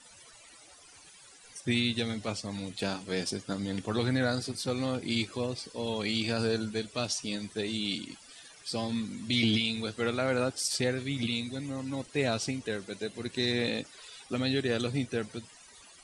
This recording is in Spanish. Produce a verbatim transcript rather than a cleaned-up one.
Sí, ya me pasó muchas veces también. Por lo general son son los hijos o hijas del, del paciente y son bilingües, pero la verdad ser bilingüe no, no te hace intérprete porque la mayoría de los intérpretes